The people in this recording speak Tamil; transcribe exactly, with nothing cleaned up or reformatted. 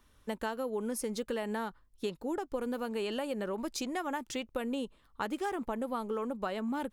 எனக்காக ஒன்னும் செஞ்சுக்கலன்னா என் கூட பொறந்தவங்க எல்லாம் என்ன ரொம்ப சின்னவனா ட்ரீட் பண்ணி அதிகாரம் பண்ணுவாங்களோன்னு பயமா இருக்கு.